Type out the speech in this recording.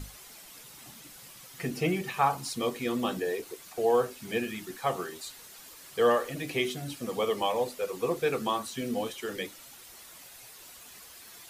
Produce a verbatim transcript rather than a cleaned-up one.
Continued hot and smoky on Monday with poor humidity recoveries. There are indications from the weather models that a little bit of monsoon moisture may